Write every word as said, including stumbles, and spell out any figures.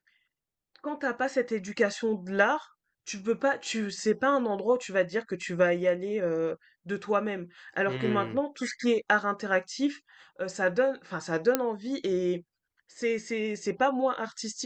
Quand t'as pas cette éducation de l'art, tu peux pas, tu, c'est pas un endroit où tu vas te dire que tu vas y aller euh, de toi-même. Alors que Hmm. maintenant, tout ce qui est art interactif, euh, ça donne, enfin, ça donne envie et c'est, c'est, c'est pas moins artistique